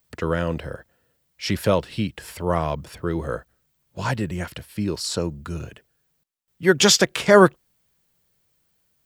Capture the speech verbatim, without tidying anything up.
around her. She felt heat throb through her. Why did he have to feel so good? You're just a character.